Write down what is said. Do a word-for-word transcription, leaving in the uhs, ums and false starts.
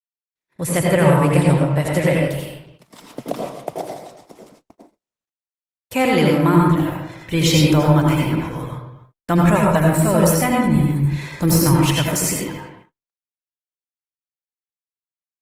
och sätter av i galopp efter Reg. Kelly och de andra bryr sig inte om att hänga på. De pratar om föreställningen de snart ska få se.